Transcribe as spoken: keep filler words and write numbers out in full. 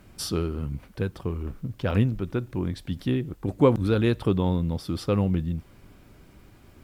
Euh, peut-être, euh, Karine, peut-être pour expliquer pourquoi vous allez être dans, dans ce salon Made in